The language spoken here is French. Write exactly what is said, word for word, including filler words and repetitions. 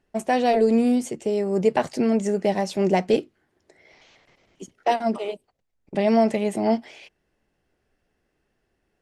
Un stage à l'ONU, c'était au département des opérations de la paix. C'est super intéressant, vraiment intéressant.